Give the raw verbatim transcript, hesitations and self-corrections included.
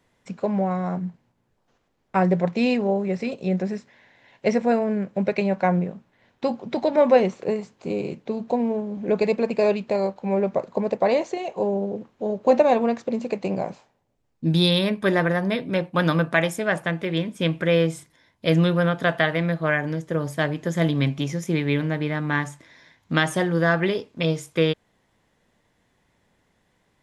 así como a- al deportivo y así. Y entonces ese fue un, un pequeño cambio. ¿Tú, tú cómo ves? Este, ¿tú cómo lo que te he platicado ahorita, cómo, lo, pa- cómo te parece? O, o cuéntame alguna experiencia que tengas. Bien, pues la verdad me, me- bueno, me parece bastante bien. Siempre es, es muy bueno tratar de mejorar nuestros hábitos alimenticios y vivir una vida más, más saludable. Este,